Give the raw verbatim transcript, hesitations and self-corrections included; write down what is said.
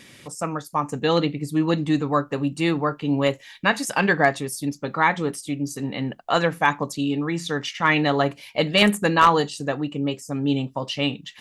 some responsibility, because we wouldn't do the work that we do working with not just undergraduate students, but graduate students and, and other faculty and research, trying to like advance the knowledge so that we can make some meaningful change.